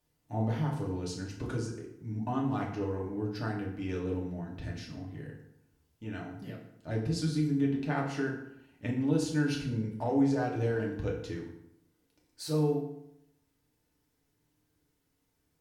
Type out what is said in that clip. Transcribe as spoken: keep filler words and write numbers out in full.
on behalf of the listeners, because unlike Joe Rogan, we're trying to be a little more intentional here. You know, yep. Like this was even good to capture, and listeners can always add their input too. So,